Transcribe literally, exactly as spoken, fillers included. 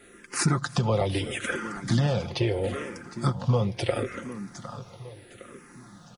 frukt i våra liv, glädje och uppmuntran.